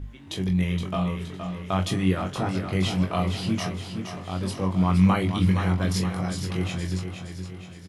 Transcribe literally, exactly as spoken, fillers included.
to the name of, uh, to the uh, classification of Heatran. Uh, this Pokemon might even have that same classification.